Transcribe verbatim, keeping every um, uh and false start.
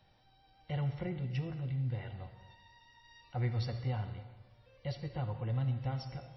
Era un freddo giorno d'inverno. Avevo sette anni e aspettavo con le mani in tasca